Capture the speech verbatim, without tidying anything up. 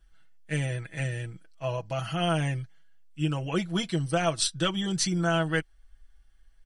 and and uh, behind, you know, we we can vouch W N T nine Red.